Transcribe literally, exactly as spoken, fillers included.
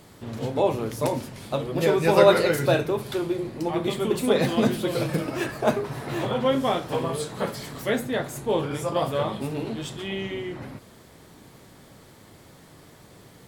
O Boże, są. A musiałby powołać ekspertów, którymi moglibyśmy być my. No bo powiem tak, to na przykład w kwestiach spornych, prawda, jeśli